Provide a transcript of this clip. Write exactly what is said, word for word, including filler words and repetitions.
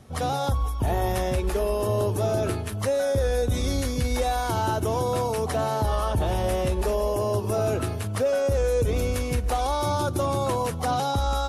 Hangover तेरी यादों का, हैंगओवर तेरी बातों का।